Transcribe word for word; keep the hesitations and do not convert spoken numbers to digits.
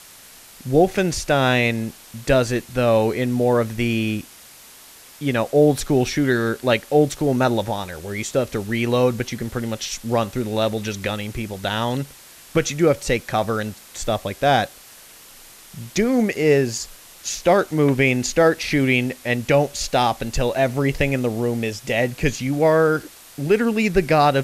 Wolfenstein does it, though, in more of the, you know, old school shooter, like old school Medal of Honor, where you still have to reload, but you can pretty much run through the level just gunning people down. But you do have to take cover and stuff like that. Doom is start moving, start shooting, and don't stop until everything in the room is dead, because you are literally the god of